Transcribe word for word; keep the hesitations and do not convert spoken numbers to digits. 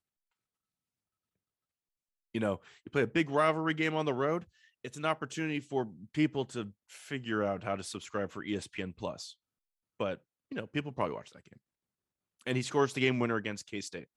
You know, you play a big rivalry game on the road. It's an opportunity for people to figure out how to subscribe for E S P N Plus. But, you know, people probably watch that game. And he scores the game winner against K-State.